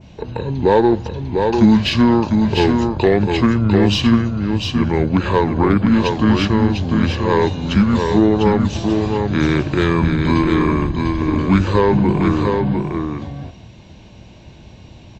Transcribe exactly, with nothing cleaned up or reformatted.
A lot of culture, culture, country music, music. You know, we have radio stations, we have T V programs, uh, and uh, we have we have. Uh,